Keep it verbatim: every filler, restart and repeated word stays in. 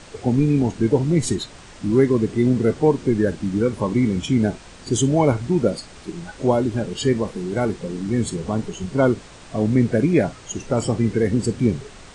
o mínimos de dos meses, luego de que un reporte de actividad fabril en China se sumó a las dudas según las cuales la Reserva Federal estadounidense del Banco Central aumentaría sus tasas de interés en septiembre.